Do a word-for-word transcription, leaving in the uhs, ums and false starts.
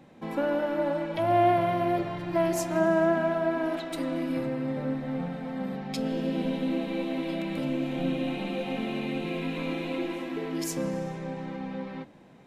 The endless word to you, deep peace.